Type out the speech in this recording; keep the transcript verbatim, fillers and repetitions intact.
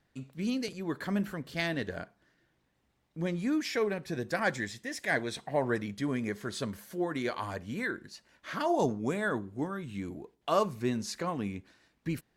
being that you were coming from Canada, when you showed up to the Dodgers, this guy was already doing it for some forty odd years. How aware were you of Vin Scully before